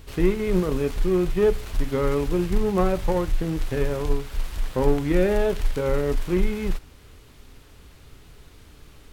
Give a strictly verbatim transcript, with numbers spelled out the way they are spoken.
See, my little gypsy girl, will you my fortune tell? Oh yes, sir, please.